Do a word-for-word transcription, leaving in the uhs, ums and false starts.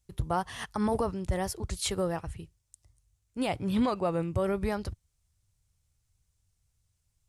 YouTube'a, a mogłabym teraz uczyć się geografii. Nie, nie mogłabym, bo robiłam to